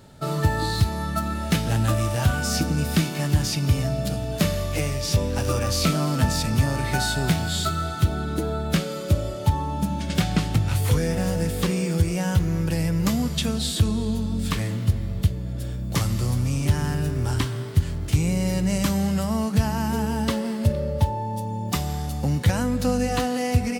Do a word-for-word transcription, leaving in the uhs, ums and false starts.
La Navidad significa nacimiento, es adoración al Señor Jesús. Afuera de frío y hambre muchos sufren, cuando mi alma tiene un hogar, un canto de alegría